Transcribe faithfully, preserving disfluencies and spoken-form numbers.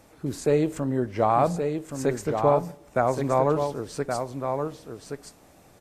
who save from your job save from six to twelve thousand dollars or six thousand dollars or six